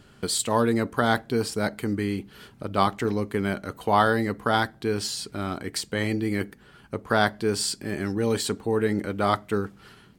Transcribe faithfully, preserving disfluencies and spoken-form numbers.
starting a practice. That can be a doctor looking at acquiring a practice, uh, expanding a, a practice, and really supporting a doctor